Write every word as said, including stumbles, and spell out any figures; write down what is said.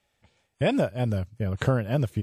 And the and the you know the current and the future.